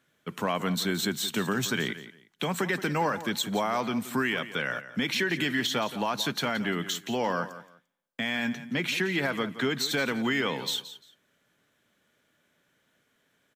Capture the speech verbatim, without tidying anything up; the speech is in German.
The province is its diversity. Don't forget the north. It's wild and free up there. Make sure to give yourself lots of time to explore, and make sure you have a good set of wheels.